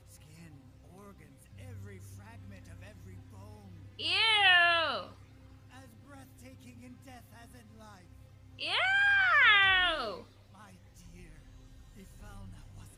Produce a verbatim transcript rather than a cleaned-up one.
Skin, organs, every fragment of every bone. Ew! As breathtaking in death as in life. Ew! My dear, if Falna was